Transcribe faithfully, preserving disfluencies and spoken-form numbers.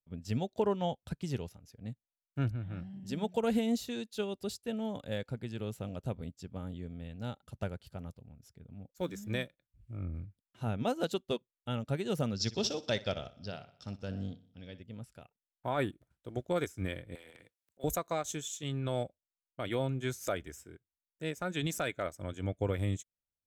地元の柿次郎さんですよね。地元編集長としての、えー、柿次郎さんが多分一番有名な肩書きかなと思うんですけども。そうですね、うんはい、まずはちょっとあの柿次郎さんの自己紹介からじゃあ簡単にお願いできますか。はい、僕はですね、えー、大阪出身の、まあ、よんじゅっさいです。でさんじゅうにさいからその地元編集